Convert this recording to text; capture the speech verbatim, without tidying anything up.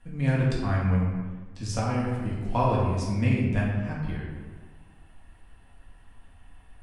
Put me at a time when desire for equality has made them happier.